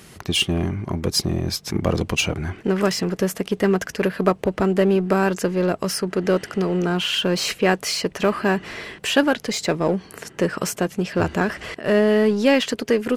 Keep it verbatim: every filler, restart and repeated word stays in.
faktycznie obecnie jest bardzo potrzebny. No właśnie, bo to jest taki temat, który chyba po pandemii bardzo wiele osób dotknął. Nasz świat się trochę przewartościował w tych ostatnich latach. Ja jeszcze tutaj wrócę